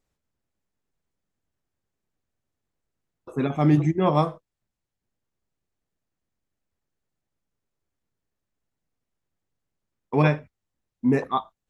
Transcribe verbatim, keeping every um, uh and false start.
C'est la famille du Nord, hein. Ouais, mais ah,